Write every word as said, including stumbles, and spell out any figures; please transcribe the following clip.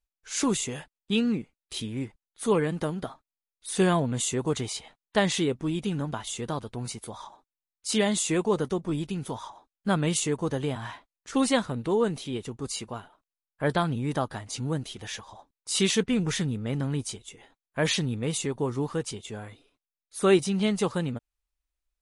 数学、英语、体育、做人等等。虽然我们学过这些，但是也不一定能把学到的东西做好。既然学过的都不一定做好，那没学过的恋爱出现很多问题也就不奇怪了。而当你遇到感情问题的时候，其实并不是你没能力解决，而是你没学过如何解决而已。所以今天就和你们